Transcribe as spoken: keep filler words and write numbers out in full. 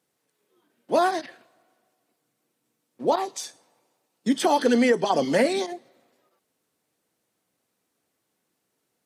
What? What? You talking to me about a man?